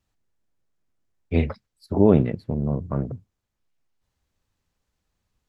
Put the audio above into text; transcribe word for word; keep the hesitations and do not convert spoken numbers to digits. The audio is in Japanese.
え、すごいね、そんなのあんだ。